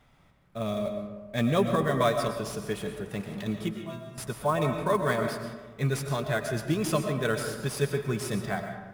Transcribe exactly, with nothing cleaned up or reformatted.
Uh, and no program by itself is sufficient for thinking. And keep defining programs in this context as being something that are specifically syntactic.